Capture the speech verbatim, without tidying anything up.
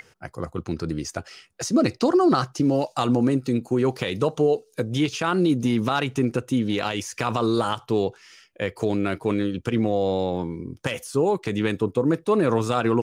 ecco, da quel punto di vista. Simone, torna un attimo al momento in cui, ok, dopo dieci anni di vari tentativi hai scavallato eh, con, con il primo pezzo, che diventa un tormentone, Rosario lo